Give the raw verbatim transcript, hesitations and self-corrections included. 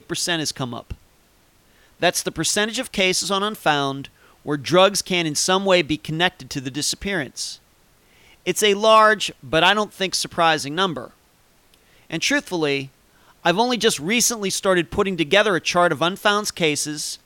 percent has come up. That's the percentage of cases on Unfound where drugs can in some way be connected to the disappearance. It's a large, but I don't think surprising number. And truthfully, I've only just recently started putting together a chart of Unfound's cases